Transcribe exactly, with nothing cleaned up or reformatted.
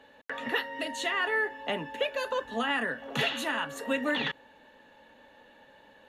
Cut the chatter and pick up a platter. Good job, Squidward.